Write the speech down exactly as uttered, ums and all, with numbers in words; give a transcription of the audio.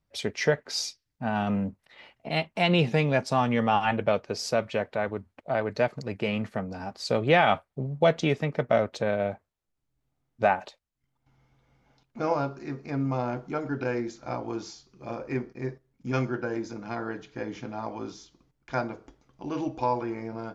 or tricks, um, a- anything that's on your mind about this subject, I would I would definitely gain from that. So yeah, what do you think about uh, that? Well, I- in, in my younger days, I was uh, in, in younger days in higher education. I was kind of a little Pollyanna,